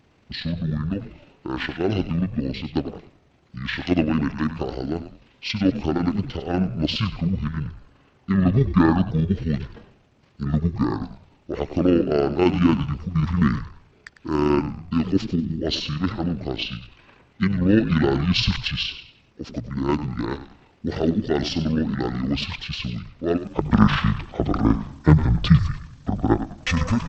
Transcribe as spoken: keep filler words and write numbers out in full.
suudhuweyno shaqaalaha dowladda hoose dabcan iyo shaqada waa inay qayb ka ahaadaan sidoo kalena inta aan nasiibka u helin in lagu gaaro goobahoodii in lagu gaaro waxaa kaloo aan aad iyo aad idinku dhiirinaya dee qofku uu asiibay xanuunkaasi in loo ilaaliyo sirtiisa qofka bini-aadmiga ah waxa ugu qaansana loo ilaaliyo waa sirtiisa wey waa cabdirashiid xabarre n m t v berbera shirkad